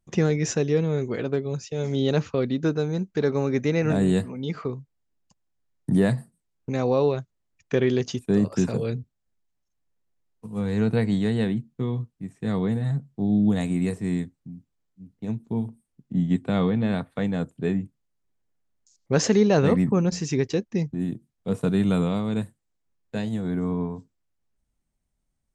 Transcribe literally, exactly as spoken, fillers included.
última que salió, no me acuerdo cómo se llama, mi villano favorito también, pero como que tienen Ah, un, ya. un hijo, Ya. una guagua. Es terrible Sí, chistosa, interesante. weón. A ver, otra que yo haya visto que sea buena. Hubo una que vi hace un tiempo y que estaba buena, era Final Freddy. Va a salir la La dos gri- pues, no sé si cachaste. sí, va a salir la dos ahora este año, pero